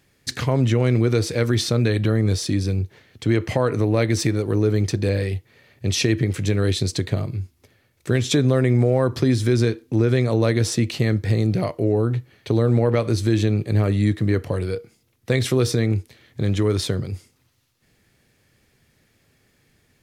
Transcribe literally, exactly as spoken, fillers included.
Come join with us every Sunday during this season to be a part of the legacy that we're living today and shaping for generations to come. If you're interested in learning more, please visit living a legacy campaign dot org to learn more about this vision and how you can be a part of it. Thanks for listening and enjoy the sermon.